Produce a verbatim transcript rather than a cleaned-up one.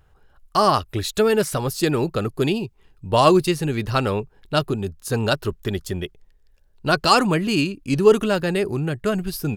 ఆ క్లిష్టమైన సమస్యను కనుక్కుని, బాగుచేసిన విధానం నాకు నిజంగా తృప్తినిచ్చింది. నా కారు మళ్ళీ ఇదివరకులాగానే ఉన్నట్టు అనిపిస్తుంది.